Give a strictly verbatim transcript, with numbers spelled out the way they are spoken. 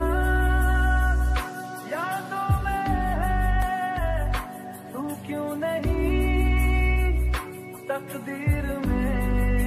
यादों में है तू क्यों नहीं तकदीर में।